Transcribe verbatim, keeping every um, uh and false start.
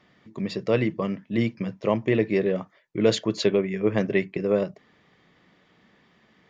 liikumise Taliban liikmed Trumpile kirja üleskutsega viia Ühendriikide väed